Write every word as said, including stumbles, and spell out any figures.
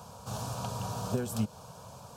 There's the